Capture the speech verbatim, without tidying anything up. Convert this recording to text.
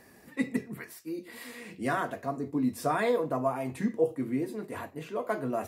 in den Whisky. Ja, da kam die Polizei und da war ein Typ auch gewesen und der hat nicht locker gelassen.